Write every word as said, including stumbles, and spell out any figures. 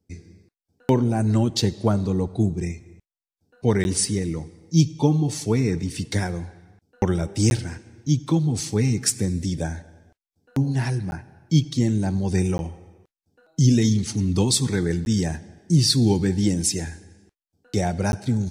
por la noche cuando lo cubre, por el cielo y cómo fue edificado, por la tierra y cómo fue extendida, por un alma y quien la modeló, y le infundó su rebeldía y su obediencia, que habrá triunfado.